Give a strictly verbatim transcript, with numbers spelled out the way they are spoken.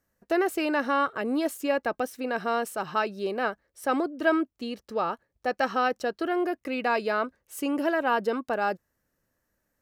रतनसेनः अन्यस्य तपस्विनः साहाय्येन समुद्रं तीर्त्वा ततः चतुरङ्गक्रीडायां सिंघलराजं पराजयत्।